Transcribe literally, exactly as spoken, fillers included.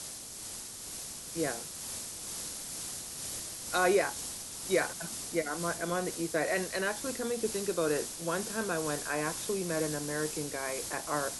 Yeah. Uh, yeah. Yeah. Yeah, I'm on I'm on the East Side, and and actually coming to think about it, one time I went I actually met an American guy at our